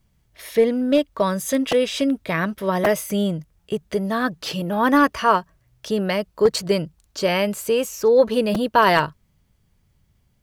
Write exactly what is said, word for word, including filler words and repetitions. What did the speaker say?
Film में concentration camp वाला scene इतना घिनौना था कि मैं कुछ दिन चैन से सो भी नहीं पाया।